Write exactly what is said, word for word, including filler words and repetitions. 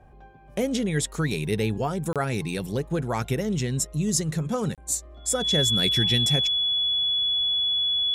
Engineers created a wide variety of liquid rocket engines using components such as nitrogen tetra